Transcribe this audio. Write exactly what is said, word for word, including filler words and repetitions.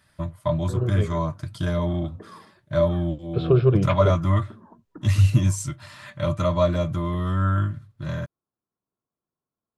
o famoso P Uhum. J, que é o, é Pessoa o, o jurídica. trabalhador, isso, é o trabalhador